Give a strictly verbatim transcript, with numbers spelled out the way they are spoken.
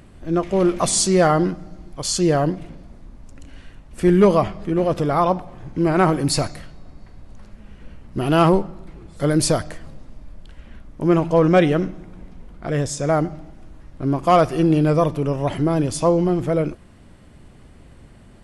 نقول الصيام الصيام في اللغة في لغة العرب معناه الإمساك، معناه الإمساك. ومنه قول مريم عليه السلام لما قالت إني نذرت للرحمن صوما فلن